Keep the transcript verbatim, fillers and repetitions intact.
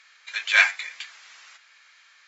The jacket.